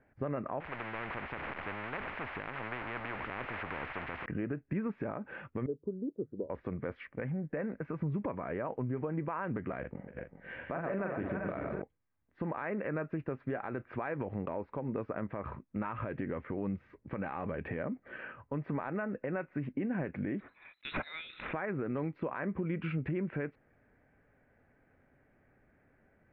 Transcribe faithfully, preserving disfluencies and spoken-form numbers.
sondern auch mit einem neuen Konzept. Denn letztes Jahr haben wir eher biografisch über Ost und West geredet. Dieses Jahr wollen wir politisch über Ost und West sprechen, denn es ist ein Superwahljahr und wir wollen die Wahlen begleiten. Was ändert sich jetzt also? Zum einen ändert sich, dass wir alle zwei Wochen rauskommen. Das ist einfach nachhaltiger für uns von der Arbeit her. Und zum anderen ändert sich inhaltlich zwei Sendungen zu einem politischen Themenfeld